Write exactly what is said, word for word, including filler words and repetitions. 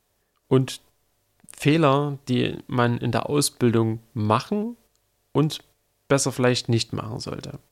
Und Fehler, die man in der Ausbildung machen und besser vielleicht nicht machen sollte.